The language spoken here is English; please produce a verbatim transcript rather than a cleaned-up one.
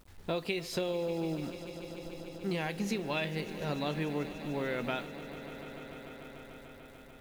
Okay, so yeah, I can see why a lot of people were, were about